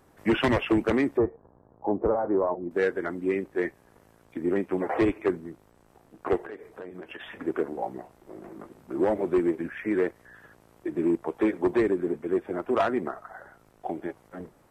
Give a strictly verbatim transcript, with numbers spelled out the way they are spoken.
Io sono assolutamente contrario a un'idea dell'ambiente che diventa una teca protetta e inaccessibile per l'uomo. L'uomo deve riuscire e deve poter godere delle bellezze naturali, ma contemporaneamente